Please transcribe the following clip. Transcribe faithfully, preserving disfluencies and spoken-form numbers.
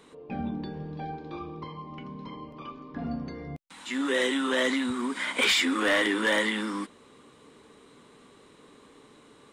Shoo-a-doo-a-doo, a shoo-a-doo-a-doo.